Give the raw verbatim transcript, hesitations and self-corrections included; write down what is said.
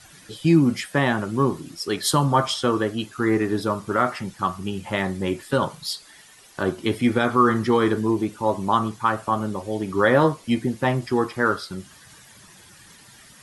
huge fan of movies, like so much so that he created his own production company, Handmade Films. Like, if you've ever enjoyed a movie called Monty Python and the Holy Grail, you can thank George Harrison.